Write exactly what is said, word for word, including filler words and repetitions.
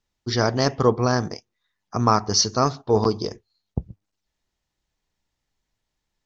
Žádné problémy a máte se tam v pohodě.